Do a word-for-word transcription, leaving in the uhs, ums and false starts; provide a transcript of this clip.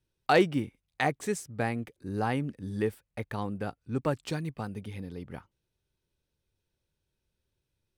ꯑꯩꯒꯤ axis bank ꯂꯥꯏꯝ ꯂꯤꯐ ꯑꯦꯀꯥꯎꯟꯠꯗ ꯂꯨꯄꯥ ꯆꯅꯤꯄꯥꯟꯗꯒꯤ ꯍꯦꯟꯅ ꯂꯩꯕ꯭ꯔꯥ?